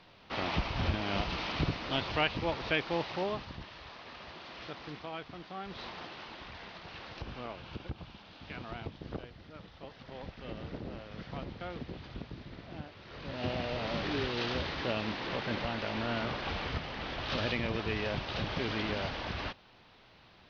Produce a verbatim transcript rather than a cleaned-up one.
So, uh, nice fresh, what we say four four? Just in five sometimes. Well, scan around today. That was what bought the five to go. At um, top in time down there. We're heading over the uh, to the uh,